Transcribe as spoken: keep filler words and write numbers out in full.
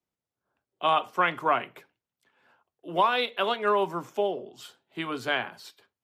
Uh, Frank Reich. Why Ehlinger over Foles, he was asked.